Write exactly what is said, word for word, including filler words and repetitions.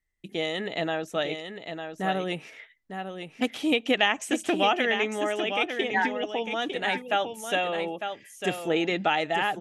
in, and I was like, in, and I was Natalie, like, Natalie, I can't get access to water anymore. Like I can't do a whole month, and I felt so, I felt so deflated by that.